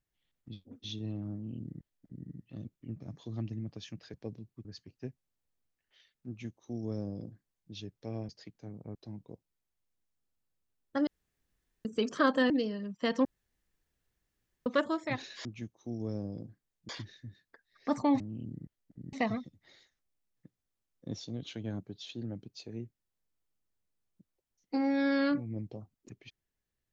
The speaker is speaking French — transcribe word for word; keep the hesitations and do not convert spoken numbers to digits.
J'ai un, un- un programme d'alimentation très pas beaucoup respecté. Du coup, euh, j'ai pas strict à, à temps encore. Ah, mais c'est ultra intéressant, mais euh, fais attention, faut pas trop faire. Du coup, euh, Pas trop en faire, hein. et sinon, tu regardes un peu de film, un peu de série, Hum, ou même pas. T'es plus